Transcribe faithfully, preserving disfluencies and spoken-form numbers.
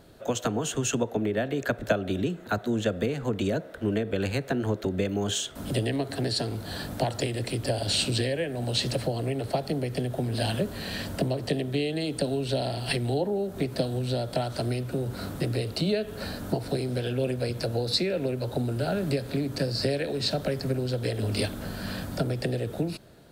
Costamos husuba comunidade capital dili atu usabe hodiak nune belehetan hotu bemos. Idane kanesang partida kita suzere nomo sita foano ina fatin baitene comunidade. Tama itene bene ita usa aimoro, kita usa tratamento de betiak, ma foi in bele lori baita bosira, lori ba comunidade, dia ita zere o isa para ita bele usa bene hodiak. Tama itene recurso